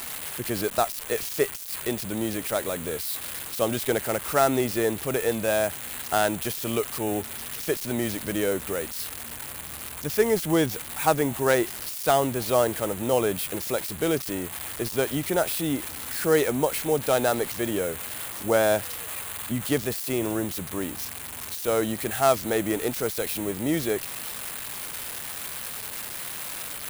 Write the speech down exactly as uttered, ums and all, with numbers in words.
because it, that's, it fits into the music track like this. So I'm just going to kind of cram these in, put it in there, and just to look cool, fits to the music video, great. The thing is with having great sound design kind of knowledge and flexibility is that you can actually create a much more dynamic video where you give the scene room to breathe. So you can have maybe an intro section with music,